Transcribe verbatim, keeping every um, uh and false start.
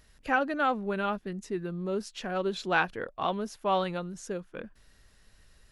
Kalganov went off into the most childish laughter, almost falling on the sofa.